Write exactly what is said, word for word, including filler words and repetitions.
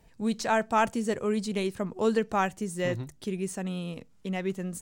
which are parties that originate from older parties that mm-hmm. Kyrgyzstani inhabitants